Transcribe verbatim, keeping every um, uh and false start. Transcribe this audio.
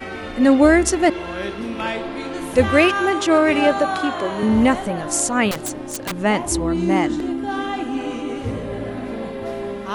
In the words of it, the great majority of the people knew nothing of sciences, events, or men.